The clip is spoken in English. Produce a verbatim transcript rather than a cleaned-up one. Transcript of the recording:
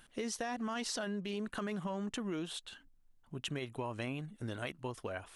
Is that my sunbeam coming home to roost?" which made Gauvain and the knight both laugh.